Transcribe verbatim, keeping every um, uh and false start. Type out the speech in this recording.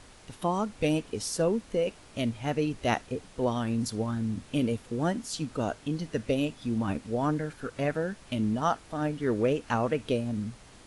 The fog bank is so thick and heavy that it blinds one, and if once you got into the bank you might wander forever and not find your way out again.